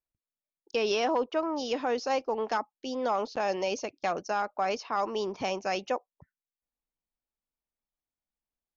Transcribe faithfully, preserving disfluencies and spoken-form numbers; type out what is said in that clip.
爺爺好鐘意去西貢甲邊朗上里食油炸鬼炒麵艇仔粥